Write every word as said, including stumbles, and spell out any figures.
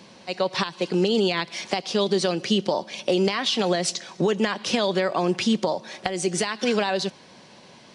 psychopathic maniac that killed his own people. A nationalist would not kill their own people. That is exactly what I was